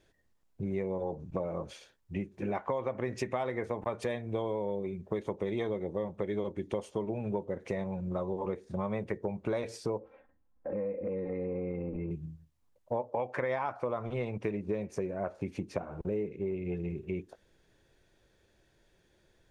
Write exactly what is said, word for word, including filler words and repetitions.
Io, bah, di- la cosa principale che sto facendo in questo periodo, che poi è un periodo piuttosto lungo perché è un lavoro estremamente complesso, eh, eh, ho, ho creato la mia intelligenza artificiale e, e